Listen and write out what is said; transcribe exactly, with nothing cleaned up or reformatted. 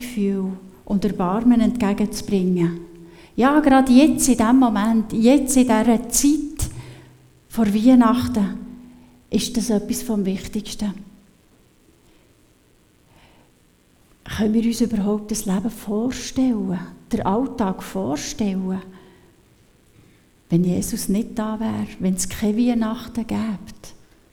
Gefühl und Erbarmen entgegenzubringen. Ja, gerade jetzt in diesem Moment, jetzt in dieser Zeit vor Weihnachten, ist das etwas vom Wichtigsten. Können wir uns überhaupt das Leben vorstellen, den Alltag vorstellen, wenn Jesus nicht da wäre, wenn es keine Weihnachten gäbe?